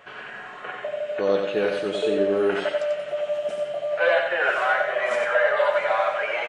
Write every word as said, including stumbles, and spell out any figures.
Broadcast receivers.